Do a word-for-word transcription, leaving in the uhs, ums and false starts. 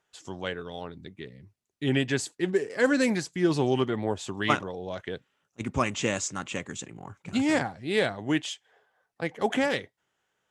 for later on in the game. And it just, it, everything just feels a little bit more cerebral, like it. Like you're playing chess, not checkers anymore. Yeah, yeah. Which, like, okay.